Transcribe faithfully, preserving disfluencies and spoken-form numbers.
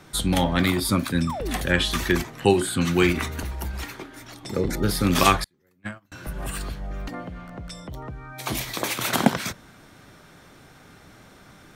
small. I needed something that actually could hold some weight. So let's unbox it right now.